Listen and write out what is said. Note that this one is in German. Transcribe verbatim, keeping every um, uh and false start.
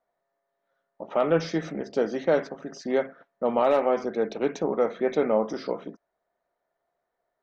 Auf Handelsschiffen ist der Sicherheitsoffizier normalerweise der dritte oder vierte nautische Offizier.